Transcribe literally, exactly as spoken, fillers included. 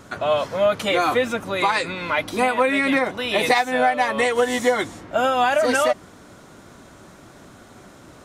Oh, okay, no. physically, mm, I can't. Nate, what are you gonna do? Bleed, it's happening so... right now. Nate, what are you doing? Oh, I don't so know.